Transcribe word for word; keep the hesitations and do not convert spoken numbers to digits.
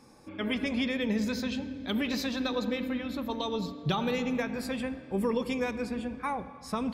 Everything he did in his decision, every decision that was made for Yusuf, Allah was dominating that decision, overlooking that decision. How? Sometimes